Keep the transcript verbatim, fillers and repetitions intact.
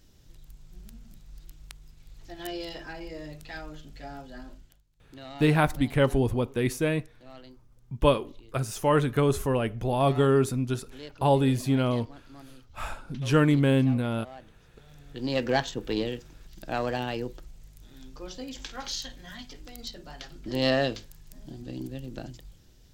And I, uh, I uh, cows and calves out. No, they have to be careful with what they say. But as far as it goes for like bloggers and just all these, you know, journeymen. Uh, There's near grass up here, our eye up. Because these frosts at night have been so bad, haven't they? They have. They've been very bad.